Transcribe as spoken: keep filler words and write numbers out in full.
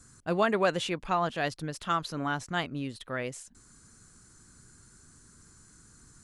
I wonder whether she apologized to Miss Thompson last night, mused Grace.